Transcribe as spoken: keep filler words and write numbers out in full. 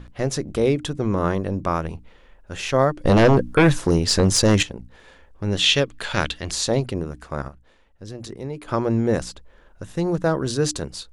Hence it gave to the mind and body a sharp and unearthly sensation when the ship cut and sank into the cloud, as into any common mist, a thing without resistance,